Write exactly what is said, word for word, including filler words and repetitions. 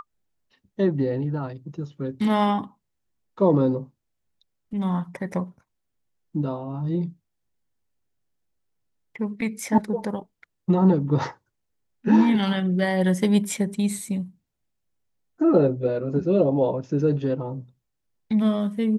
E vieni, dai, ti aspetto. No, Come no? no, che tocca. Dai. Ti ho viziato troppo. Non è vero. Mm, Non è vero, sei viziatissimo. Non è vero, sei solo amore, stai esagerando. No, sei